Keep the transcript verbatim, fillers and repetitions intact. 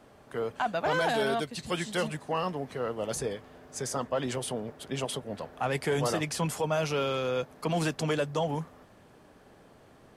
Euh, ah bah voilà, pas mal de, alors, de petits producteurs du coin, donc euh, voilà, c'est c'est sympa, les gens sont les gens sont contents. Avec euh, une voilà. sélection de fromages, euh, comment vous êtes tombé là-dedans vous ?